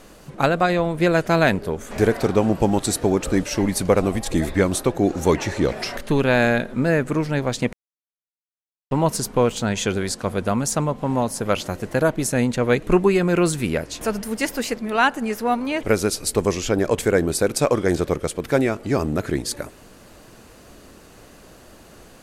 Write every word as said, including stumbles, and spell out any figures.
ale mają wiele talentów. Dyrektor Domu Pomocy Społecznej przy ulicy Baranowickiej w Białymstoku Wojciech Jocz. Które my w różnych właśnie pomocy społecznej, środowiskowe domy samopomocy, warsztaty terapii zajęciowej próbujemy rozwijać. Od dwudziestu siedmiu lat niezłomnie. Prezes Stowarzyszenia Otwierajmy Serca, organizatorka spotkania Joanna Kryńska.